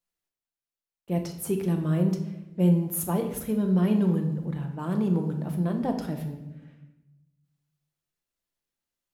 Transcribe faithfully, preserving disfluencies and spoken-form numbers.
Gerd Ziegler meint, wenn zwei extreme Meinungen oder Wahrnehmungen aufeinandertreffen,